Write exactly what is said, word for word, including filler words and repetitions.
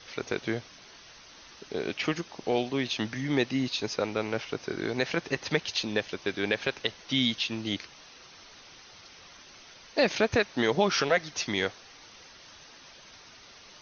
nefret ediyor. Ee, çocuk olduğu için, büyümediği için senden nefret ediyor. Nefret etmek için nefret ediyor. Nefret ettiği için değil. Nefret etmiyor. Hoşuna gitmiyor.